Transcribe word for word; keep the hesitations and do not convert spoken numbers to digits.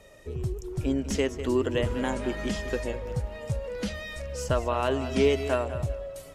इनसे दूर रहना भी इश्क है। सवाल ये था